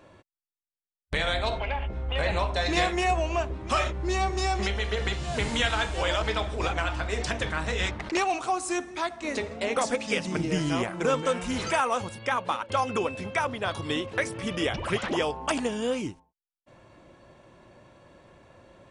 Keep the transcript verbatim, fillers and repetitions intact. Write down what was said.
เป็นอะไรนกเฮ้ยนกใจเย็นเมียผมอะเฮ้ยเมียเมียเมียเมียเมียเมียนายป่วยแล้วไม่ต้องพูดละงานทางนี้ฉันจัดการให้เองเมียผมเข้าซื้อแพ็กเกจก็แพ็กเกจมันดีอะเริ่มต้นที่เก้าร้อยหกสิบเก้าบาทจองด่วนถึงเก้ามีนาคมนี้ Expedia คลิกเดียวไปเลย